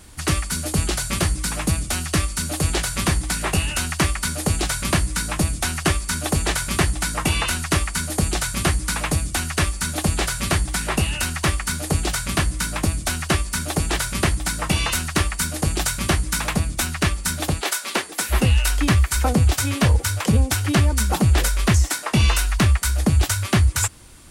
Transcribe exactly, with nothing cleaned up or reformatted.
Funky or kinky about it.